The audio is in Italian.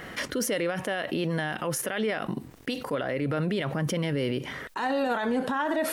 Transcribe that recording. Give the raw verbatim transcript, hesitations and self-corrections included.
Tu sei arrivata in Australia piccola, eri bambina, quanti anni avevi? Allora, mio padre